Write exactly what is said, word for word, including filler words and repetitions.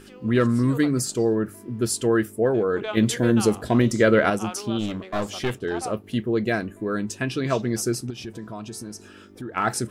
we are moving the story, the story forward in terms of coming together as a team of shifters, of people, again, who are intentionally helping assist with the shift in consciousness through acts of